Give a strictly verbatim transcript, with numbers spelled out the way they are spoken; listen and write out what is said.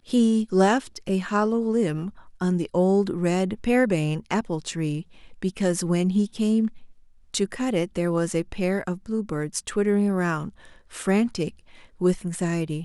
He left a hollow limb on the old red pearmain apple tree, because when he came to cut it, there was a pair of bluebirds twittering around, frantic with anxiety.